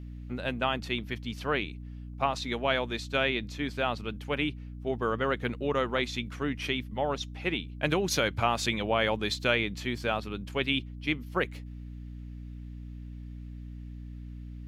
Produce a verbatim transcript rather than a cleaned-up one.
and nineteen fifty-three. Passing away on this day in two thousand twenty, former American auto racing crew chief Morris Petty. And also passing away on this day in two thousand twenty, Jim Frick.